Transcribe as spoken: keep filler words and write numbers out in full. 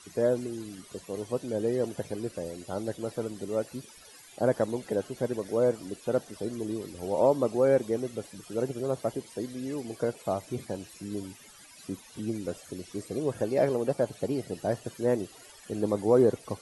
بتعمل تصرفات ماليه متخلفه. يعني انت عندك مثلا دلوقتي انا كان ممكن اشوف هاري ماجواير متشرى ب تسعين مليون. هو اه ماجواير جامد بس مش لدرجه ان انا ادفع فيه تسعين مليون، ممكن ادفع فيه خمسين ستين بس مش تسعين واخليه اغلى مدافع في التاريخ. انت عايز تقنعني ان ماجواير